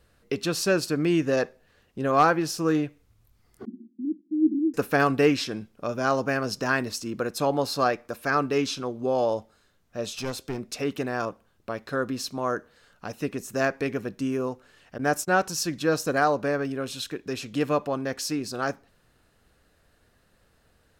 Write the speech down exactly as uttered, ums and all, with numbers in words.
it just says to me that, you know, obviously the foundation of Alabama's dynasty, but it's almost like the foundational wall has just been taken out by Kirby Smart. I think it's that big of a deal. And that's not to suggest that Alabama, you know, is just they should give up on next season. I